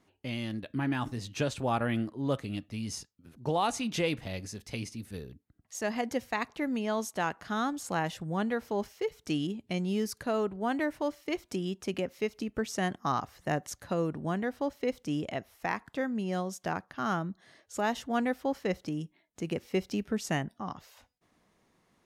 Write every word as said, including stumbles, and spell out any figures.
And my mouth is just watering looking at these glossy JPEGs of tasty food. So head to factormeals.com slash wonderful50 and use code wonderful fifty to get fifty percent off. That's code wonderful fifty at factormeals.com slash wonderful50 to get fifty percent off.